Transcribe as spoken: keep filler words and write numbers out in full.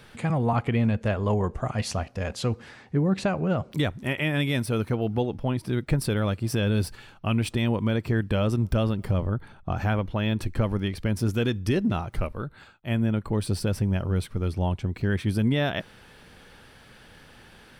kind of lock it in at that lower price like that. So it works out well. Yeah. And, and again, so the couple of bullet points to consider, like you said, is understand what Medicare does and doesn't cover, uh, have a plan to cover the expenses that it did not cover, and then, of course, assessing that risk for those long-term care issues. And yeah,